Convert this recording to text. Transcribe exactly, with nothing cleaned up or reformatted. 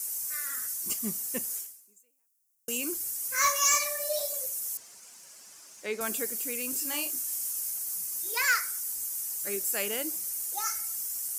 Halloween? Halloween! Are you going trick-or-treating tonight? Yeah. Are you excited? Yeah.